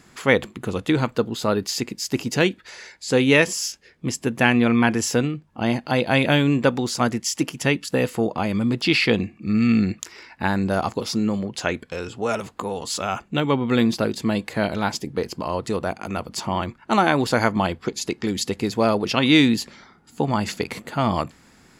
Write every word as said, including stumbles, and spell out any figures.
thread, because I do have double-sided sticky tape. So yes, Mister Daniel Madison, I, I, I own double-sided sticky tapes, therefore I am a magician. Mm. And uh, I've got some normal tape as well, of course. Uh, no rubber balloons, though, to make uh, elastic bits, but I'll deal with that another time. And I also have my Pritt Stick glue stick as well, which I use for my thick card.